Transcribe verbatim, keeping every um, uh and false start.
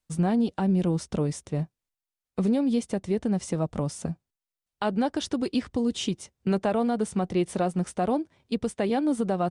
знаний о мироустройстве. В нем есть ответы на все вопросы. Однако, чтобы их получить, на Таро надо смотреть с разных сторон и постоянно задаваться